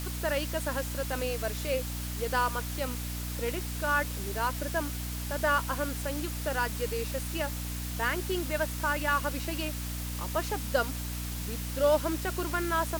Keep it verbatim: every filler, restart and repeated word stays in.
उत्तरैकसहस्रतमे वर्षे यदा मह्यं क्रेडिट् कार्ड् निराकृतं तदा अहं संयुक्तराज्यदेशस्य ब्याङ्किङ्ग् व्यवस्थायाः विषये अपशब्दं, विद्रोहं च कुर्वन् आसम्।